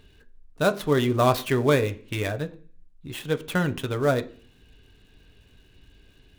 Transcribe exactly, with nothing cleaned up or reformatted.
"That's where you lost your way," he added. "You should have turned to the right."